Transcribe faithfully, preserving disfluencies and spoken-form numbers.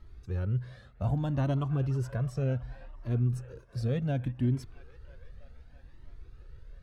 werden, warum man da dann nochmal dieses ganze ähm, Söldner-Gedöns